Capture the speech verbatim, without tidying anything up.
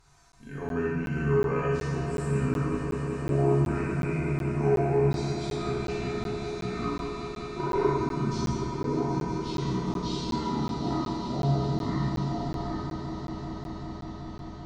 You know, maybe irrational fear, or maybe non-existential fear. But I think it's important to consider what